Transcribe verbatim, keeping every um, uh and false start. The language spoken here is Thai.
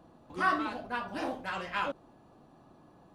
ถ้ามีหกดาวผมให้หกดาวเลยอ้าว